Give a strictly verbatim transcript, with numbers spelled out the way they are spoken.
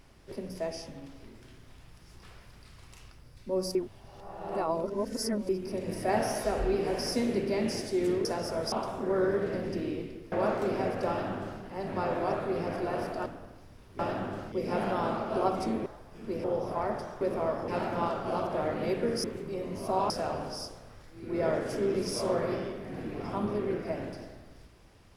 Confession. Most thou be confess that we have sinned against you as our thought, word, and deed, what we have done, and by what we have left undone. We have not loved you, we whole heart with our have not loved our neighbors in thought ourselves. We are truly sorry, and we humbly repent.